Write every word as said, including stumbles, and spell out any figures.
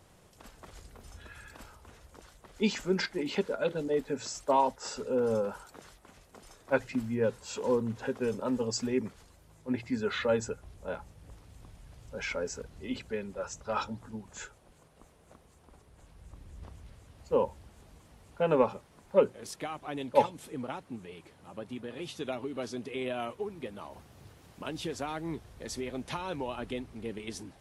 Ich wünschte, ich hätte Alternative Start äh, aktiviert und hätte ein anderes Leben. Und nicht diese Scheiße. Naja. Das ist scheiße. Ich bin das Drachenblut. So. Keine Wache. Toll. Es gab einen Och. Kampf im Rattenweg, aber die Berichte darüber sind eher ungenau. Manche sagen, es wären Thalmor-Agenten gewesen.